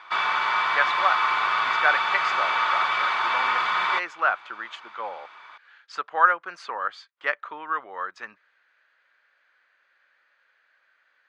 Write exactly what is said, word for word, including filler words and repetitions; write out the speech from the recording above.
Guess what? He's got a Kickstarter project with only a few days left to reach the goal. Support open source, get cool rewards, and